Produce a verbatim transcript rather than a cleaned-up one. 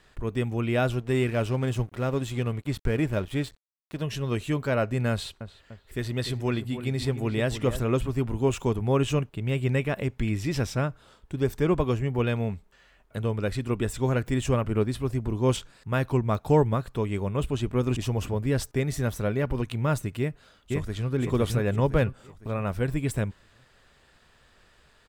Πρωτοεμβολιάζονται οι εργαζόμενοι στον κλάδο της υγειονομικής περίθαλψης και των ξενοδοχείων καραντίνας. Χθες, σε μια συμβολική κίνηση, εμβολιάστηκε ο Αυστραλός Πρωθυπουργός Σκοτ Μόρισον και μια γυναίκα επιζήσασα του Δευτέρου Παγκοσμίου Πολέμου. Εν τω μεταξύ, τροπιαστικό χαρακτήρισε ο αναπληρωτής πρωθυπουργός Μάικλ Μακκόρμακ το γεγονός πως η πρόεδρος της Ομοσπονδίας Τένις στην Αυστραλία αποδοκιμάστηκε στο χθεσινό τελικό του Australian Open, όταν αναφέρθηκε στα